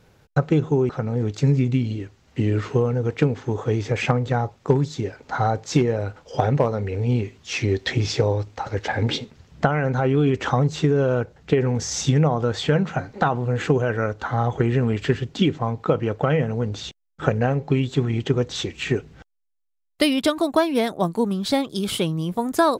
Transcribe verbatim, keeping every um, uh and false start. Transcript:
它背后可能有经济利益，比如说那个政府和一些商家勾结，他借环保的名义去推销他的产品。当然，他由于长期的这种洗脑的宣传，大部分受害者他会认为这是地方个别官员的问题，很难归咎于这个体制。对于中共官员罔顾民生以水泥封奏，